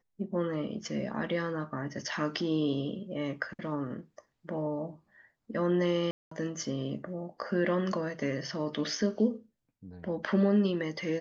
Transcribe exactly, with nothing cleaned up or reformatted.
이번에 이제 아리아나가 이제 자기의 그런 뭐 연애라든지 뭐 그런 거에 대해서도 쓰고 네. 뭐 부모님에 대해